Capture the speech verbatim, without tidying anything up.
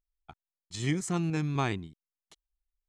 じゅうさんねんまえに